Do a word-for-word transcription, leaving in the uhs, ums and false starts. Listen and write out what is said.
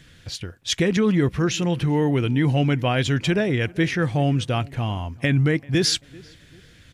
Schedule your personal tour with a new home advisor today at Fisher Homes dot com and make this